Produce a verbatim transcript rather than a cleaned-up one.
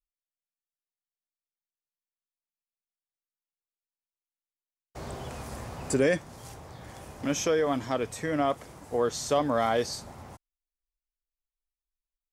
Today, I'm going to show you on how to tune up or summarize